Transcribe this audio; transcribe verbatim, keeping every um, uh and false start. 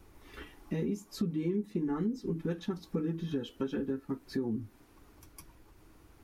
Er ist zudem finanz- und wirtschaftspolitischer Sprecher der Fraktion.